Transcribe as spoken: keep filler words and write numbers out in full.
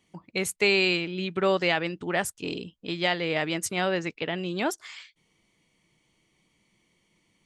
este libro de aventuras que ella le había enseñado desde que eran niños.